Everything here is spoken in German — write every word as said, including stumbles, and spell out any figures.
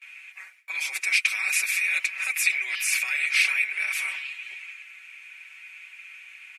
auch auf der Straße fährt, hat sie nur zwei Scheinwerfer.